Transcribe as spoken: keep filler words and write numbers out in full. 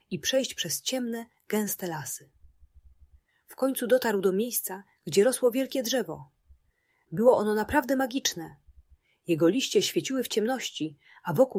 i przejść przez ciemne, gęste lasy. W końcu dotarł do miejsca, gdzie rosło wielkie drzewo. Było ono naprawdę magiczne. Jego liście świeciły w ciemności, a wokół